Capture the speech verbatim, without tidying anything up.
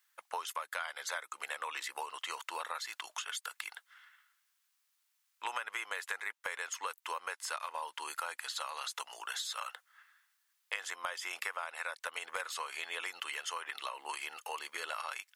pois vaikka äänen särkyminen olisi voinut johtua rasituksestakin. Lumen viimeisten rippeiden sulettua metsä avautui kaikessa alastomuudessaan. Ensimmäisiin kevään herättämiin versoihin ja lintujen soidinlauluihin oli vielä aikaa.